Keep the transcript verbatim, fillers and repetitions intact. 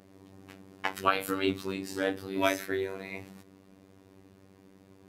White for me, please. Red, please. White for Yoni.